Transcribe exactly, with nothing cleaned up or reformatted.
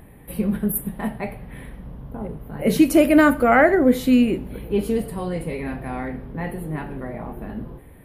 a few months back. Probably fine. Is she taken off guard, or was she? Yeah, she was totally taken off guard. That doesn't happen very often.